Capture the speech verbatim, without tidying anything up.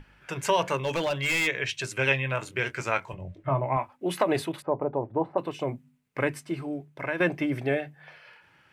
ten celá tá novela nie je ešte zverejnená v zbierke zákonov. Áno, a ústavný súd chcel preto v dostatočnom predstihu preventívne